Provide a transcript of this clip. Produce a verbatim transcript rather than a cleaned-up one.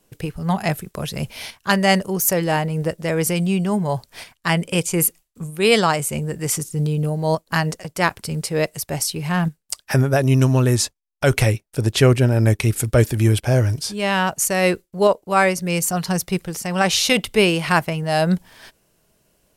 people, not everybody. And then also learning that there is a new normal, and it is realizing that this is the new normal and adapting to it as best you can. And that that new normal is okay for the children and okay for both of you as parents. Yeah. So what worries me is sometimes people say, well, I should be having them